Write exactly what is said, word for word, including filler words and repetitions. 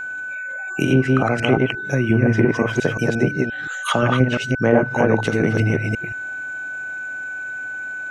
He is currently a university professor in the Carnegie Mellon College of Engineering.